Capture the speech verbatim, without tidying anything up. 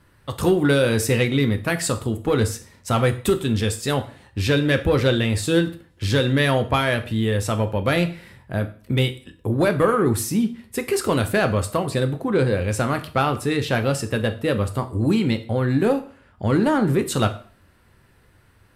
retrouve, là, c'est réglé, mais tant qu'il ne se retrouve pas, là, ça va être toute une gestion. Je le mets pas, je l'insulte, je le mets, on perd, puis euh, ça va pas bien. Euh, mais Weber aussi, tu sais, qu'est-ce qu'on a fait à Boston? Parce qu'il y en a beaucoup là, récemment qui parlent, tu sais, Chara s'est adapté à Boston. Oui, mais on l'a, on l'a enlevé sur la